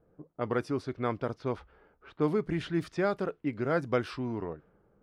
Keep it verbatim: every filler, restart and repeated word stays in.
— обратился к нам Торцов, — что вы пришли в театр играть большую роль.